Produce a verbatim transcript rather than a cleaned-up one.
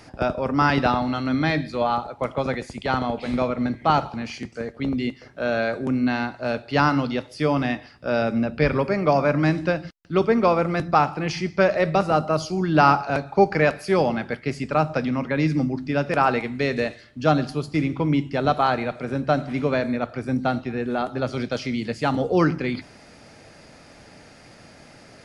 eh, ormai da un anno e mezzo a qualcosa che si chiama Open Government Partnership, e quindi eh, un eh, piano di azione eh, per l'Open Government. L'Open Government Partnership è basata sulla eh, co-creazione, perché si tratta di un organismo multilaterale che vede già nel suo steering committee alla pari rappresentanti di governi e rappresentanti della, della società civile. Siamo oltre il